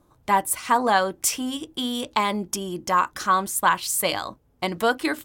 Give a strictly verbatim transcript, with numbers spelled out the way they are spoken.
That's hello, T E N D dot com slash sale. And book your